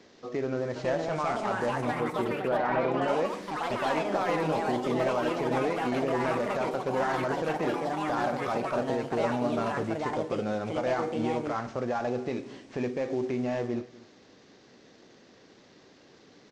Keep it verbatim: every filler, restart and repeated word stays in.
തീരുന്നതിന് ശേഷമാണ് അദ്ദേഹം ഇപ്പോൾ തിരിച്ചു വരാനൊരുങ്ങുന്നത്. പരിക്കായിരുന്നു പിന്നീട് വലച്ചിരുന്നത്. ഈ വരുന്ന ജക്കാർക്കെതിരായ മത്സരത്തിൽ താരം കളിക്കളത്തിലേക്ക് ഇറങ്ങുമെന്നാണ് പ്രതീക്ഷിക്കപ്പെടുന്നത്. നമുക്കറിയാം ഈ ഒരു ട്രാൻസ്ഫർ ജാലകത്തിൽ ഫിലിപ്പെ കൂട്ടിഞ്ഞയെ വിൽ